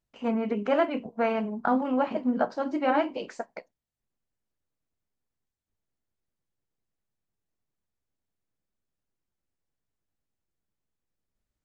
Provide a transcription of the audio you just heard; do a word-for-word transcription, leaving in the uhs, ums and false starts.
يعني الرجالة بيبقوا بيانهم أول واحد من الأطفال دي بيعيط بيكسب كده.